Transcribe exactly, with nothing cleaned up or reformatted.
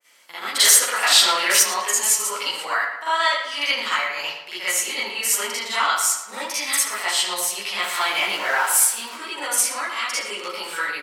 And I'm just the professional your small business was looking for. But you didn't hire me because you didn't use LinkedIn Jobs. LinkedIn has professionals you can't find anywhere else, including those who aren't actively looking for a new